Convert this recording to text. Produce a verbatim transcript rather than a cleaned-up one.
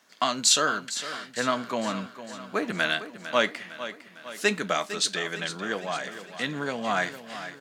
unserved. And I'm going, wait a minute, like, think about this, David, in real life. In real life,